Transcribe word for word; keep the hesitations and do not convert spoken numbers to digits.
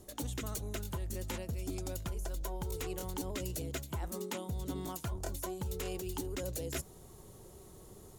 Push my own trigger, trigger, he replaceable. He don't know it yet. Have him blown on my phone, see, baby, you the best.